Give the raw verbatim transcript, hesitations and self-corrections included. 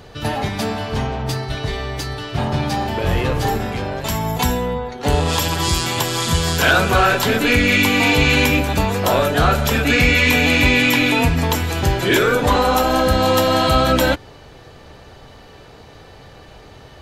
Am I to be or not to be your one?